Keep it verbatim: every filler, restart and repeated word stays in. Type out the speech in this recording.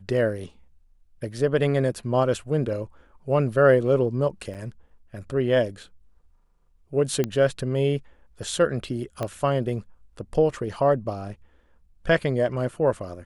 dairy, exhibiting in its modest window one very little milk can and three eggs, would suggest to me the certainty of finding the poultry hard by, pecking at my forefather.